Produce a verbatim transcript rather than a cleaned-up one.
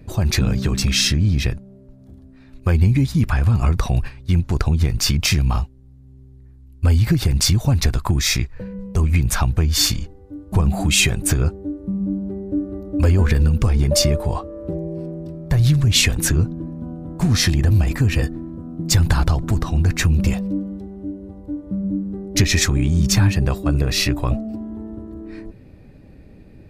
患者有近十亿人，每年约一百万儿童因不同眼疾致盲。每一个眼疾患者的故事都蕴藏悲喜，关乎选择。没有人能断言结果，但因为选择，故事里的每个人将达到不同的终点。这是属于一家人的欢乐时光。